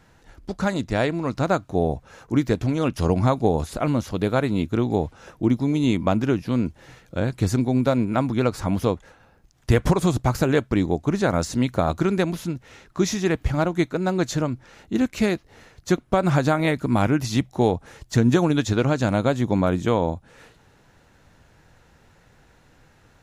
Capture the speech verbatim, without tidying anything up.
북한이 대화의 문을 닫았고 우리 대통령을 조롱하고 삶은 소대가리니 그리고 우리 국민이 만들어준 개성공단 남북연락사무소 대포로 쏘서 박살 내버리고 그러지 않았습니까? 그런데 무슨 그 시절에 평화롭게 끝난 것처럼 이렇게 적반하장의 그 말을 뒤집고 전쟁 운동도 제대로 하지 않아가지고 말이죠.